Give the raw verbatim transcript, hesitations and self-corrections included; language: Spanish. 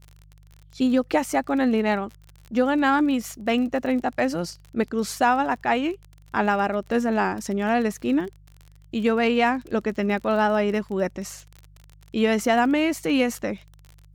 ¿Y yo qué hacía con el dinero? Yo ganaba mis veinte, treinta pesos, me cruzaba la calle a la abarrotes de la señora de la esquina y yo veía lo que tenía colgado ahí de juguetes. Y yo decía, dame este y este.